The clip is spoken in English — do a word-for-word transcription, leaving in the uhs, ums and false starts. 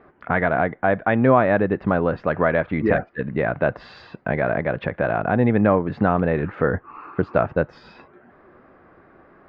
I got I, I I knew I added it to my list like right after you yeah. texted. Yeah, that's I got I got to check that out. I didn't even know it was nominated for, for stuff. That's